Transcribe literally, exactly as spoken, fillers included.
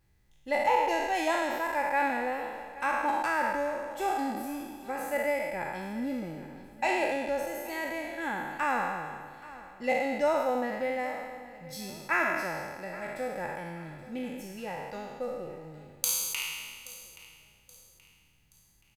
Le eke ƒe yamefakaka me la, akpɔ aɖo tso ŋdi va se ɖe ga enyi me eye ŋdɔ sesẽ aɖe hã aʋu. Le ŋdɔ vɔ megbe la, dzi adza le hetso ga ene miniti wuiatɔ̃ ƒe ƒoƒo me.